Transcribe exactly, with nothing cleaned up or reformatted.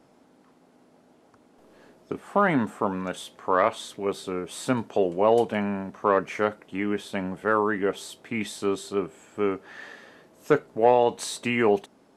The frame from this press was a simple welding project using various pieces of uh, thick-walled steel